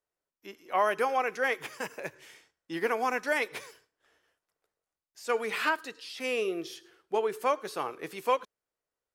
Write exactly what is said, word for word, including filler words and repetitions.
Or I don't want to drink. You're going to want to drink. So we have to change what we focus on. If you focus